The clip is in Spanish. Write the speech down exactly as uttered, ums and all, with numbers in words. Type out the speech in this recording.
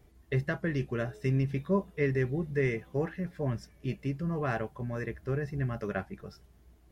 Esta película significó el debut de Jorge Fons y Tito Novaro como directores cinematográficos.